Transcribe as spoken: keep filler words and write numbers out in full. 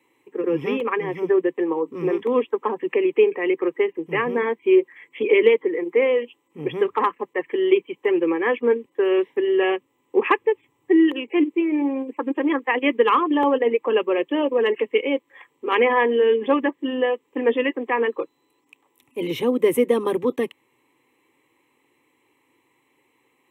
تكنولوجي معناها في جوده المنتوج، تلقاها في الكاليتي نتاع لي بروسيس نتاعنا، في في الات الانتاج، باش تلقاها حتى في لي سيستيم دو مانجمنت، في وحتى في الكاليتي نحب نسميها نتاع اليد العامله ولا لي كولابوراتور ولا الكفاءات، معناها الجوده في في المجالات نتاعنا الكل. الجوده زاده مربوطه